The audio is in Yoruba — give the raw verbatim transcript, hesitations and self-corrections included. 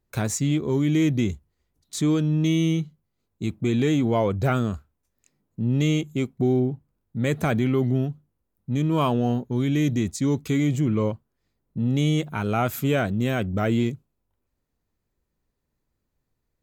kà sí orílẹ̀-èdè tí ó ní ìpele ìwà ọ̀daràn ní ipò mẹ́tàdínlógún nínú àwọn orílẹ̀-èdè tí ó kéré jù lọ ní àlàáfíà ní àgbáyé.